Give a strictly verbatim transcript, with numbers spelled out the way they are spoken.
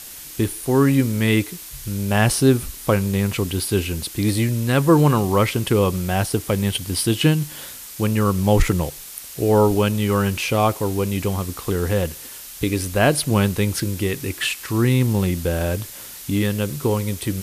before you make massive financial decisions, because you never want to rush into a massive financial decision when you're emotional or when you're in shock or when you don't have a clear head, because that's when things can get extremely bad. You end up going into